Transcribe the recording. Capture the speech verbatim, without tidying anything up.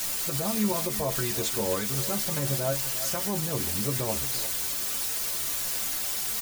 The value of the property destroyed was estimated at several millions of dollars.